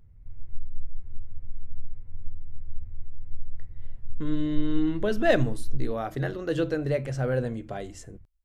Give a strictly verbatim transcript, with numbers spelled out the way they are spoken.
Mm, pues vemos, digo, a final de cuentas yo tendría que saber de mi país.